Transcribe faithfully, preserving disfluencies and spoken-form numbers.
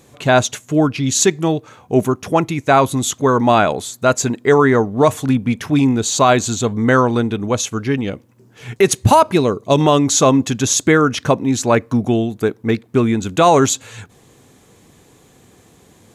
cast four G signal over twenty thousand square miles. That's an area roughly between the sizes of Maryland and West Virginia. It's popular among some to disparage companies like Google that make billions of dollars.